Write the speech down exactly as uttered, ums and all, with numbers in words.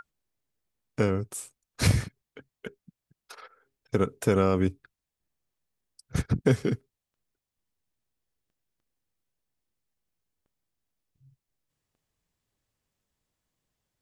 Evet. Tera- teravih.